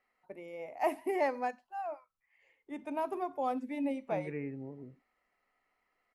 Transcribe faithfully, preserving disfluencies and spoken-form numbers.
अरे अरे मतलब इतना तो मैं पहुंच भी नहीं पाई। अंग्रेज मूवी।